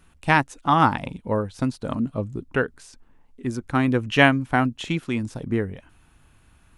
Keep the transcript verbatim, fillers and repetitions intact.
Cat's eye, or sunstone of the Turks, is a kind of gem found chiefly in Siberia.